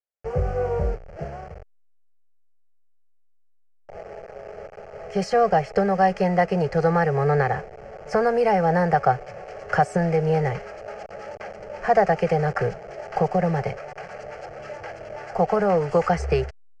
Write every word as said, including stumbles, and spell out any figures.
化粧が人の外見だけにとどまるものなら、その未来はなんだか霞んで見えない。肌だけでなく心まで。心を動かしていく